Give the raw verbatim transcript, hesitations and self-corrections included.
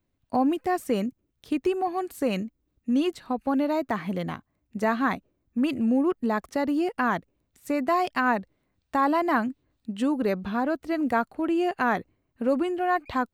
ᱚᱢᱤᱛᱟ ᱥᱮᱱ ᱠᱷᱤᱛᱤᱢᱳᱦᱚᱱ ᱥᱮᱱ ᱱᱤᱡ ᱦᱚᱯᱚᱱᱮᱨᱟᱭ ᱛᱟᱦᱮᱸᱞᱮᱱᱟ, ᱡᱟᱦᱟᱸᱭ ᱢᱤᱫ ᱢᱩᱲᱩᱫ ᱞᱟᱠᱪᱟᱨᱤᱭᱟᱹ ᱟᱨ ᱥᱮᱫᱟᱭ ᱟᱨ ᱛᱟᱞᱟᱱᱟᱝ ᱡᱩᱜᱽᱨᱮ ᱵᱷᱟᱨᱚᱛ ᱨᱮᱱ ᱜᱟᱹᱠᱷᱩᱲᱤᱭᱟᱹ ᱟᱨ ᱨᱚᱵᱤᱱᱫᱽᱨᱚᱱᱟᱛᱷ ᱴᱷᱟᱠᱩᱨ